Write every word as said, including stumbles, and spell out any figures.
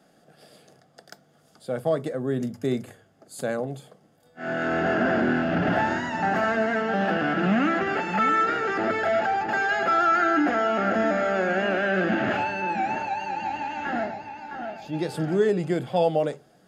So if I get a really big sound, so you get some really good harmonic